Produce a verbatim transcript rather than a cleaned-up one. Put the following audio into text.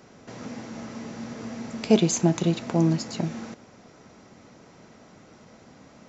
кэрри смотреть полностью